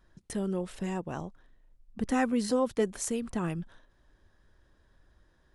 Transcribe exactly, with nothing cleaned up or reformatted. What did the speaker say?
eternal farewell, but I resolved at the same time